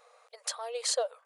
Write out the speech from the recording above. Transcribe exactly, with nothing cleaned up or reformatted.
Entirely so.